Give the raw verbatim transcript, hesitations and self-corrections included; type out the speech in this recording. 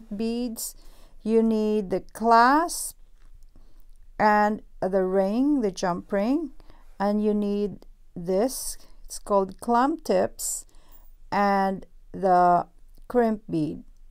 beads. You need the clasp and the ring, the jump ring, and you need this, it's called clam tips, and the crimp bead.